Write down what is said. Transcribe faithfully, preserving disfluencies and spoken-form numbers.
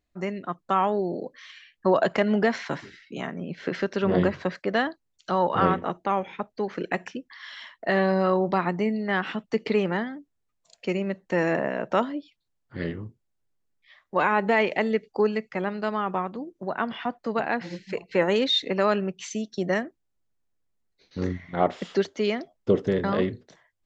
بعدين قطعه. هو كان مجفف يعني، في فطر ايوه. مجفف كده. اه قعد ايوه. قطعه وحطه في الأكل. آه وبعدين حط كريمة، كريمة آه طهي. ايوه. وقعد بقى يقلب كل الكلام ده مع بعضه، وقام حطه بقى في, في عيش اللي هو المكسيكي ده، مم. عارف. التورتيه. تورتين، اه. ايوه.